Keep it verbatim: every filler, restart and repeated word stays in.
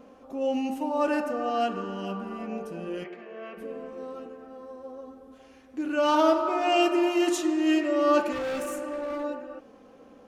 confortamente che vana, gran medicina che sana,